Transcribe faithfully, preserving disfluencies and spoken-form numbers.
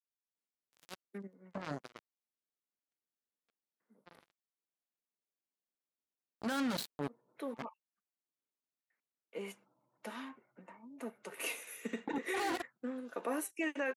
うんうん。何の仕事がえ、だなんだったっけ？なんかバスケだ